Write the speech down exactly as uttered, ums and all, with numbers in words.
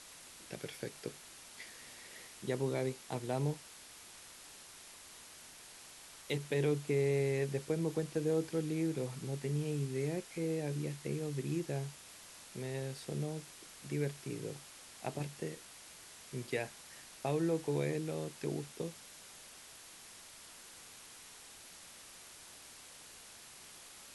Está perfecto. Ya pues Gaby, hablamos. Espero que después me cuentes de otros libros. No tenía idea que habías leído Brida. Me sonó divertido. Aparte, ya. Paulo Coelho, ¿te gustó?